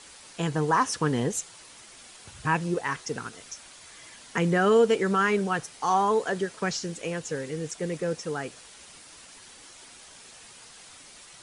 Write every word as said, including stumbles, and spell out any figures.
And the last one is, have you acted on it? I know that your mind wants all of your questions answered, and it's going to go to like